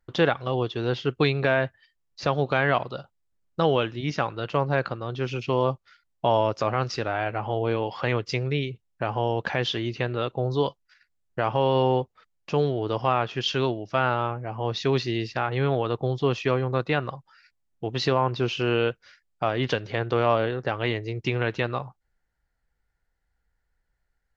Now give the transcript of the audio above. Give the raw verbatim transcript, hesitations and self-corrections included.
这两个我觉得是不应该相互干扰的。那我理想的状态可能就是说，哦，早上起来，然后我有很有精力，然后开始一天的工作，然后中午的话去吃个午饭啊，然后休息一下，因为我的工作需要用到电脑，我不希望就是啊，一整天都要两个眼睛盯着电脑。